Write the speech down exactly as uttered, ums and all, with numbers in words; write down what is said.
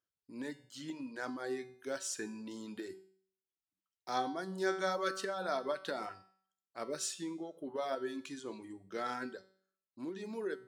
ne Jean Namayega Senninde. Amannya g'abakyala abataano abasinga okuba ab'enkizo mu Uganda mulimu